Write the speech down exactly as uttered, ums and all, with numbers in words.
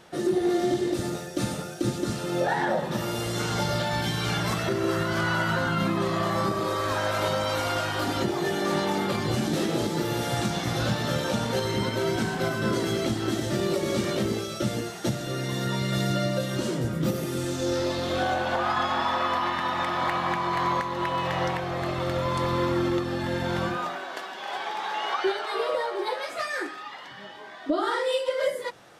モーニング娘。